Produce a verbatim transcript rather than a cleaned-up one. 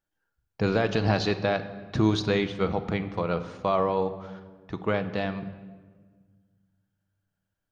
The legend has it that two slaves were hoping for the pharaoh to grant them